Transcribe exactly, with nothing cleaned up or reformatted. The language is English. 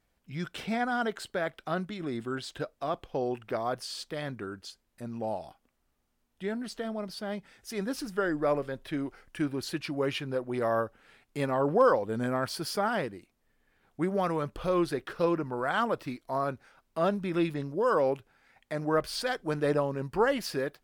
You cannot expect unbelievers to uphold God's standards and law. Do you understand what I'm saying? See, and this is very relevant to, to the situation that we are in our world and in our society. We want to impose a code of morality on unbelieving world, and we're upset when they don't embrace it,